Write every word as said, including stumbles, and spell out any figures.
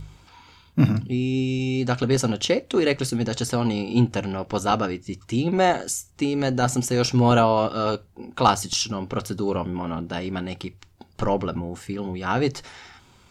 Mm-hmm. I dakle bio sam na chatu i rekli su mi da će se oni interno pozabaviti time, s time da sam se još morao uh, klasičnom procedurom, ono, da ima neki problem u filmu javiti.